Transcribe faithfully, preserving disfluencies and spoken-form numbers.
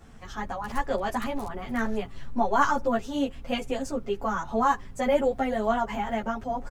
นะคะแต่ว่าถ้าเกิดว่าจะให้หมอแนะนำเนี่ยหมอว่าเอาตัวที่เทสเยอะสุดดีกว่าเพราะว่าจะได้รู้ไปเลยว่าเราแพ้อะไรบ้างเพราะ